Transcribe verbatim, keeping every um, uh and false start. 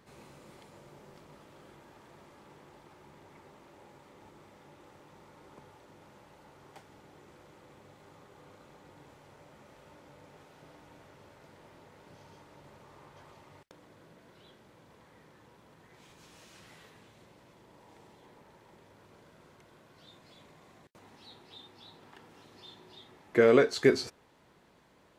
Go, let's get